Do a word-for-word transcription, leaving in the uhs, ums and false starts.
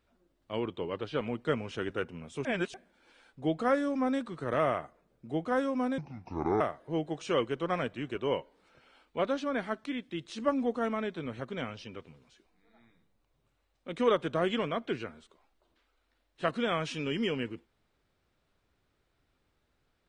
煽ると私はもう一回申し上げたいと思います。そして、誤解を招くから、誤解を招くから報告書は受け取らないと言うけど、私はね、はっきり言って一番誤解招いてるのはひゃくねん安心だと思いますよ。今日だって大議論になってるじゃないですか。ひゃくねん安心の意味をめぐって。